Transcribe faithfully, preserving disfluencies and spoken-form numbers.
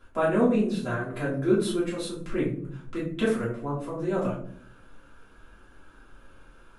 By no means, then, can goods which are supreme be different one from the other.